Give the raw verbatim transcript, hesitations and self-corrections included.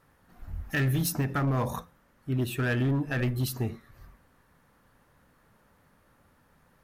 Elvis n'est pas mort, il est sur la Lune avec Disney.